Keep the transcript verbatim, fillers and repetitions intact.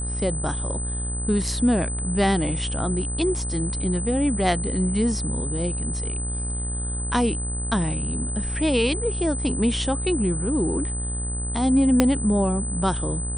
said Buttle, whose smirk vanished on the instant in a very red and dismal vacancy. I... I'm afraid he'll think me shockingly rude. And in a minute more Buttle